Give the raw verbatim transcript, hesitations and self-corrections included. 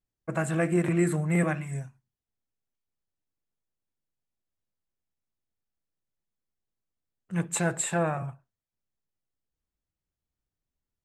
पता चला कि रिलीज होने वाली है। अच्छा अच्छा।